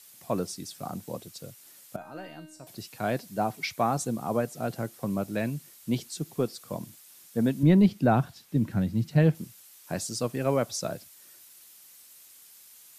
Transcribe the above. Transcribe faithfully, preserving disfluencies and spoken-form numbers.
Policies verantwortete. Bei aller Ernsthaftigkeit darf Spaß im Arbeitsalltag von Madeleine nicht zu kurz kommen. Wer mit mir nicht lacht, dem kann ich nicht helfen, heißt es auf ihrer Website.